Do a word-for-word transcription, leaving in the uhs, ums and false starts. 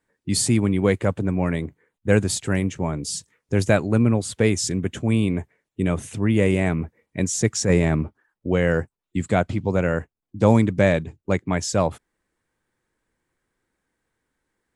you see when you wake up in the morning, they're the strange ones. There's that liminal space in between, you know, three a.m. and six a.m. where you've got people that are going to bed like myself